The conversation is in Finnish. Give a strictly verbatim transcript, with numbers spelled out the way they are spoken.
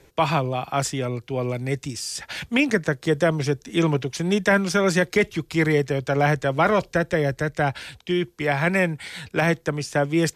pahalla asialla tuolla netissä. Minkä takia tämmöiset ilmoitukset? Niitähän on sellaisia ketjukirjeitä, joita lähetään. Varo tätä ja tätä tyyppiä. Hänen lähettämissään viesteissä